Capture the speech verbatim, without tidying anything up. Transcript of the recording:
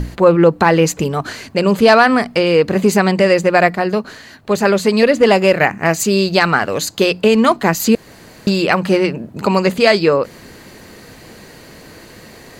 pueblo palestino. Denunciaban eh, precisamente desde Baracaldo pues a los señores de la guerra, así llamados, que en ocasiones, y aunque, como decía yo,